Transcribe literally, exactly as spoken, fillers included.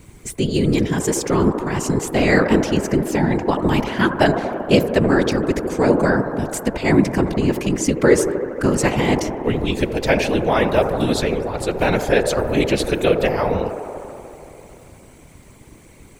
The union has a strong presence there, and he's concerned what might happen if the merger with Kroger, that's the parent company of King Soopers, goes ahead. We, we could potentially wind up losing lots of benefits. Our wages could go down.